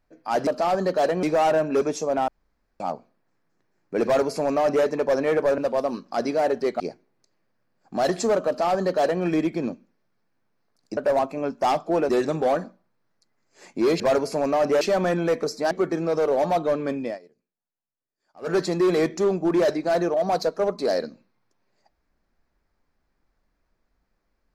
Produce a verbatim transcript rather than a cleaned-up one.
കർത്താവിന്റെ കരംവികാരം ലഭിച്ചവനാകും. വെളിപ്പാട് പുസ്തകം ഒന്നാം അധ്യായത്തിന്റെ പതിനേഴ് പതിനൊന്ന് പദം അധികാരത്തെ കാണിക്കുക. മരിച്ചവർ കർത്താവിന്റെ കരങ്ങളിൽ ഇരിക്കുന്നു. ഇന്നത്തെ വാക്യങ്ങൾ താക്കോൽ എഴുതുമ്പോൾ വെളിപ്പാട് പുസ്തകം ഒന്നാം അധ്യായമേനിലെ ക്രിസ്ത്യാനിപ്പെട്ടിരുന്നത് റോമ ഗവൺമെന്റിനെ ആയിരുന്നു. അവരുടെ ചിന്തയിൽ ഏറ്റവും കൂടിയ അധികാരി റോമ ചക്രവർത്തിയായിരുന്നു.